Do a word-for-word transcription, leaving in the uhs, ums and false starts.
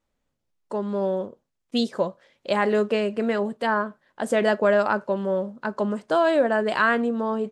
como fijo. Es algo que, que me gusta hacer de acuerdo a cómo, a cómo estoy, ¿verdad? De ánimo y